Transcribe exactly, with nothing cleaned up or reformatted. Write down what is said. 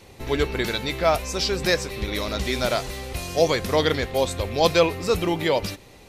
poljoprivrednika sa šezdeset miliona dinara. Ovaj program je postao model za druge opštine.